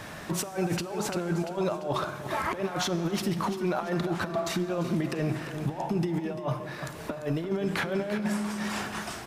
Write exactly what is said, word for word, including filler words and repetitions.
Ich würde sagen, der Klaus hatte heute Morgen auch, Ben hat schon einen richtig coolen Eindruck gehabt hier mit den Worten, die wir äh, nehmen können.